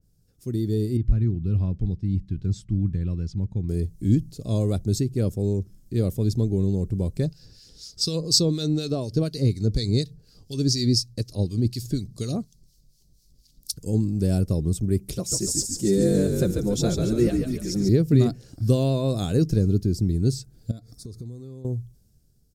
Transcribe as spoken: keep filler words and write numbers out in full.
Fordi vi i perioder har på en måte gitt ut en stor del av det som har kommet ut av rapmusikk, i hvert fall, i hvert fall hvis man går noen år tilbake. Så, så, men det har alltid vært egne penger, og det vil si hvis et album ikke funker da, om det er et album som blir klassisk femten år senere, det hjelper ikke så mye, fordi Nei. Da er det jo tre hundre tusen minus. Ja. Så skal man jo